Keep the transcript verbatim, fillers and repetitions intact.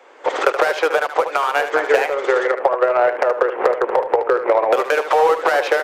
The pressure that I'm putting on it. three zero seven zero, uniform Van Nuys, Tower Bridge, press report, Volker, going away. A little bit of forward pressure.